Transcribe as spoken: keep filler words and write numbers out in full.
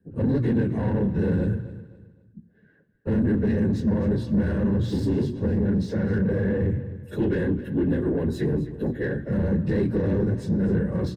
I'm looking at all the underbands, Modest Mouse is playing on Saturday. Cool band, would never want to see them, don't care. Uh, Dayglow, that's another awesome